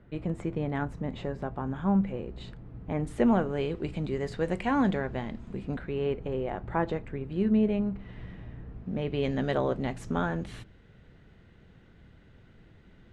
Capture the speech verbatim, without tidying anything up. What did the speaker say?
you can see the announcement shows up on the home page. And similarly, we can do this with a calendar event. We can create a, a project review meeting, maybe in the middle of next month.